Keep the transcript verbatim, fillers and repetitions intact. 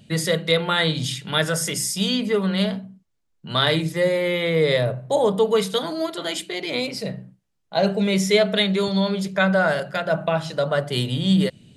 preço é até mais, mais acessível, né? Mas é. Pô, eu tô gostando muito da experiência. Aí eu comecei a aprender o nome de cada, cada parte da bateria.